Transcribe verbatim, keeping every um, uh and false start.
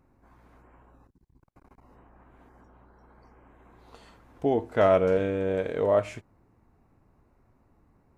Pô, cara, é, eu acho